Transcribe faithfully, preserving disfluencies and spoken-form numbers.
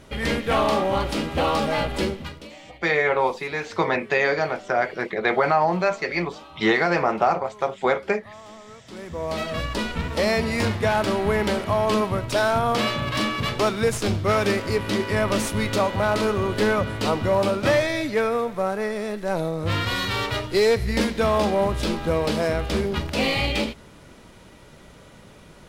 Pero sí les comenté, oigan, o sea, de buena onda, si alguien los llega a demandar, va a estar fuerte. And you've got women all over town. But listen, buddy, if you ever sweet talk my little girl, I'm gonna lay your body down. If you don't want, you don't have to.